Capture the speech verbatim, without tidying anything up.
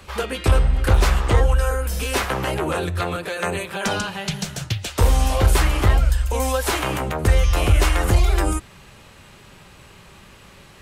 तभी क्लब का owner gate में वेलकम करने खड़ा है। उर्वशी है उर्वशी, take it easy।